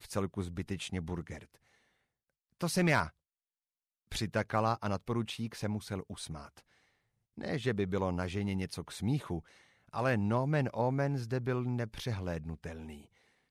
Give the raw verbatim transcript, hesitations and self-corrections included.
vcelku zbytečně Burgert. To jsem já. Přitakala a nadporučík se musel usmát. Ne, že by bylo na ženě něco k smíchu, ale nomen omen zde byl nepřehlédnutelný.